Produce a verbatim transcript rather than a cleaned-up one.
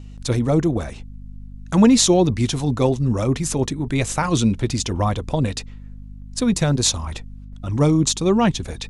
So he rode away. And when he saw the beautiful golden road, he thought it would be a thousand pities to ride upon it. So he turned aside, and rode to the right of it.